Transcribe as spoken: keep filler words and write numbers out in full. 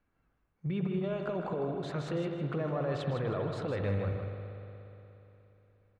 बिबैया गावखौ सासे ग्लैमरास मडेलाव सोलायदोंमोन।